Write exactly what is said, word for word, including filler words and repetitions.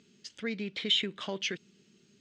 three D tissue culture